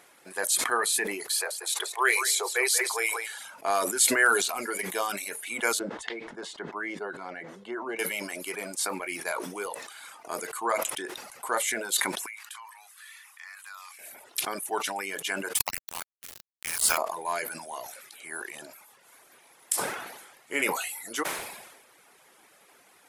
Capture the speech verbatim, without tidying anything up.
that's parasitic excess debris. So basically, uh, this mayor is under the gun. If he doesn't take this debris, they're going to get rid of him and get in somebody that will. Uh, the corrupt, corruption is complete, total, and uh, unfortunately, Agenda is uh, alive and well here in. Anyway, enjoy.